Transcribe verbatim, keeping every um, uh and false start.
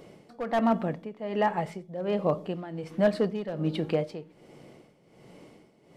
કોટામાં ભરતી થયેલા આશિષ દવે હોકીમાં નેશનલ સુધી રમી ચૂક્યા છે।